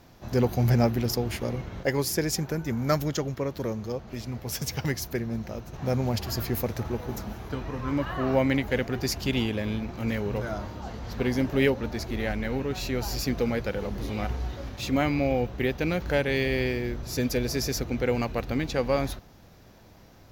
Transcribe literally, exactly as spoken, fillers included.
Deloc convenabilă sau ușoară. Adică o să se resimtă în timp. N-am făcut nicio cumpărătură încă, deci nu pot să zic că am experimentat, dar nu mai știu să fie foarte plăcut. E o problemă cu oamenii care plătesc chiriile în, în euro. Da. Spre exemplu, eu plătesc chiria în euro și o să se simtă mai tare la buzunar. Și mai am o prietenă care se înțelesese să cumpere un apartament și avea